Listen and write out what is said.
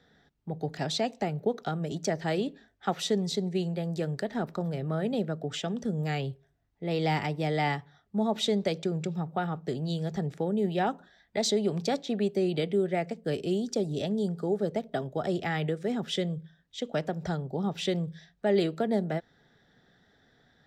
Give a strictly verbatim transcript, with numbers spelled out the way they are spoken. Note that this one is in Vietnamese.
Một cuộc khảo sát toàn quốc ở Mỹ cho thấy học sinh, sinh viên đang dần kết hợp công nghệ mới này vào cuộc sống thường ngày. Leila Ayala, một học sinh tại trường Trung học Khoa học Tự nhiên ở thành phố New York, đã sử dụng ChatGPT để đưa ra các gợi ý cho dự án nghiên cứu về tác động của a i đối với học sinh, sức khỏe tâm thần của học sinh và liệu có nên bảo